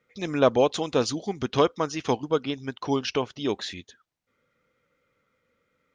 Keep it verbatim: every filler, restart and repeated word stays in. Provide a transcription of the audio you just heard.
im Labor zu untersuchen, betäubt man sie vorübergehend mit Kohlenstoffdioxid.